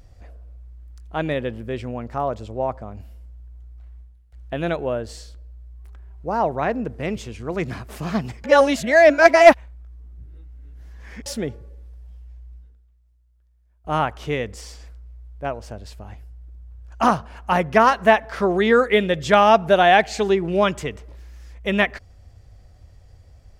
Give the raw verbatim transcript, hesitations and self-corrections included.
I made it at a Division One college as a walk-on. And then it was, wow, riding the bench is really not fun. It's me. Ah, kids, that will satisfy. Ah, I got that career in the job that I actually wanted. In that